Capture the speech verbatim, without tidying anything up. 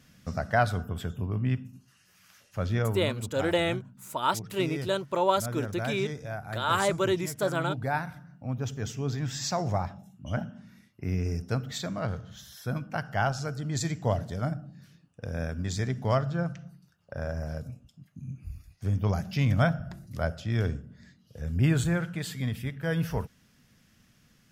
Santa Casa, doutor Setúbal, eu me ते Amsterdam fast ट्रेनींतल्यान प्रवास करतकीर काय बरें दिसता जाणा. lugar onde as pessoas iam se salvar, não é? E tanto que se chama Santa Casa de Misericórdia, né? É, misericórdia é, vem do latim, né? Latim é miser, que significa infortúnio.